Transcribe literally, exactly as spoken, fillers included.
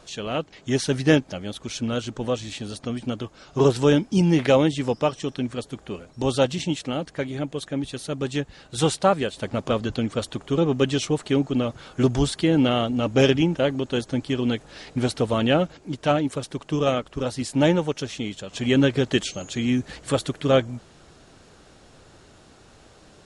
lat jest ewidentna, w związku z czym należy poważnie się zastanowić nad rozwojem innych gałęzi w oparciu o tę infrastrukturę. Bo za dziesięć lat K G H Polska Miedź S A będzie zostawiać tak naprawdę tę infrastrukturę, bo będzie szło w kierunku na Lubuskie, na, na Berlin, tak, bo to jest ten kierunek inwestowania i ta infrastruktura, która jest najnowocześniejsza, czyli energetyczna, czyli infrastruktura